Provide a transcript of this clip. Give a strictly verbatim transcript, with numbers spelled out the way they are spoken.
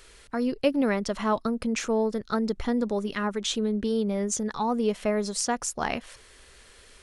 Are you ignorant of how uncontrolled and undependable the average human being is in all the affairs of sex life?